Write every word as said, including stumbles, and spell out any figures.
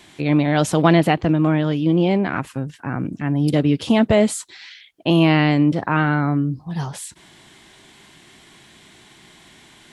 your murals. So one is at the Memorial Union off of um, on the U W campus. And um, what else?